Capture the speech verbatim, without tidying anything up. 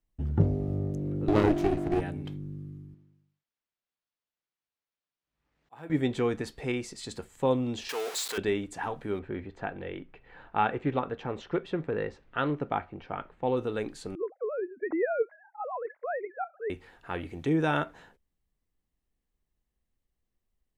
Loads ready for the end. I hope you've enjoyed this piece. It's just a fun, short study to help you improve your technique. Uh, if you'd like the transcription for this and the backing track, follow the links and look below the video and I'll explain exactly how you can do that.